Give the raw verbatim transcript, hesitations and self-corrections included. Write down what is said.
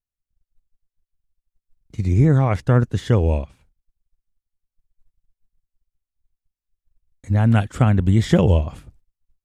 Did you hear how I started the show off? And I'm not trying to be a show-off.